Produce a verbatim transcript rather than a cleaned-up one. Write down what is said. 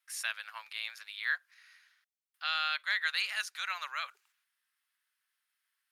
seven home games in a year. Uh, Greg, are they as good on the road?